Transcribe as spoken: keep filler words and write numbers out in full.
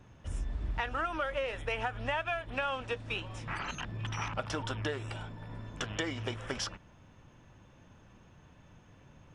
And rumor is they have never known defeat. Until today. Today they face